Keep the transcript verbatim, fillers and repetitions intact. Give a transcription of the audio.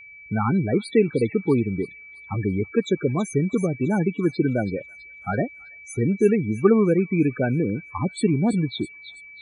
நான் life style கடைக்கு போயிருந்தேன். அங்க எக்கச்சக்கமா சென்ட் பாட்டில அடுக்கி வச்சிருந்தாங்க. அட, சென்ட்ல இவ்வளவு வெரைட்டி இருக்கான்னு ஆச்சரியமா இருந்துச்சு.